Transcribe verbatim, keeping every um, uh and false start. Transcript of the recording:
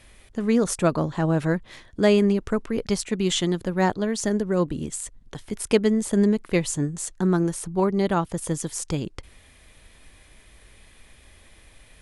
The real struggle, however, lay in the appropriate distribution of the Ratlers and the Robys, the Fitzgibbons and the Macphersons, among the subordinate offices of state.